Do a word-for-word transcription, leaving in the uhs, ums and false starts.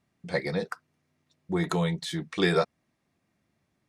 peg in it. We're going to play that